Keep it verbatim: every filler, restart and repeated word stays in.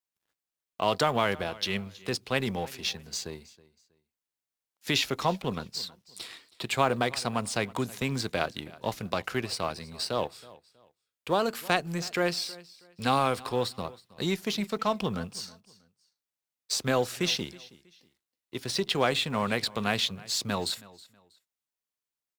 Oh, don't worry about Jim. There's plenty more fish in the sea. Fish for compliments. To try to make someone say good things about you, often by criticising yourself. Do I look fat in this dress? No, of course not. Are you fishing for compliments? Smell fishy. If a situation or an explanation smells